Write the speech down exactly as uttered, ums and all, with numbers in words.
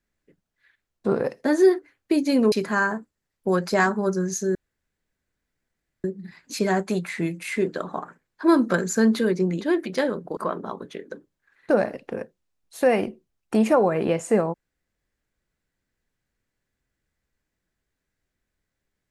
对，但是毕竟其他国家或者是其他地区去的话，他们本身就已经离就会比较有国观吧，我觉得。对对，所以的确我也是有